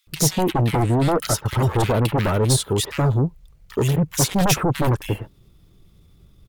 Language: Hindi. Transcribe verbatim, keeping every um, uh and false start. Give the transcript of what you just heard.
किसी इंटरव्यू में असफल हो जाने के बारे में सोचता हूँ तो मेरे पसीने छूटने लगते हैं।